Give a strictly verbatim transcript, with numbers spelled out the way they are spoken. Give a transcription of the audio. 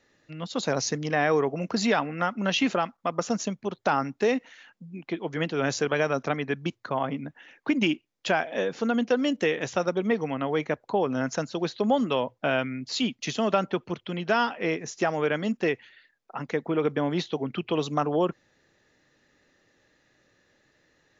non so se era seimila euro, comunque sia una, una cifra abbastanza importante, che ovviamente deve essere pagata tramite Bitcoin. Quindi cioè, eh, fondamentalmente è stata per me come una wake up call, nel senso questo mondo, ehm, sì, ci sono tante opportunità e stiamo veramente, anche quello che abbiamo visto con tutto lo smart work,